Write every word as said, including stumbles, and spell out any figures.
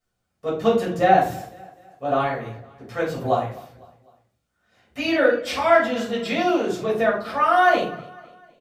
but put to death, what irony, the Prince of Life. Peter charges the Jews with their crime